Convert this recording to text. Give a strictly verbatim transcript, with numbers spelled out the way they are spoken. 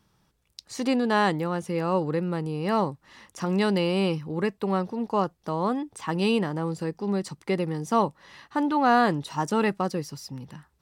수디 누나 안녕하세요. 오랜만이에요. 작년에 오랫동안 꿈꿔왔던 장애인 아나운서의 꿈을 접게 되면서 한동안 좌절에 빠져 있었습니다.